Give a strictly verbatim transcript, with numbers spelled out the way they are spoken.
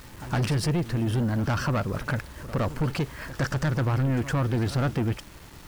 الجزیرې تلویزیون نن دا خبر ورکړ. په راپور کې د قطر د بهرنیو چارو د وزارت د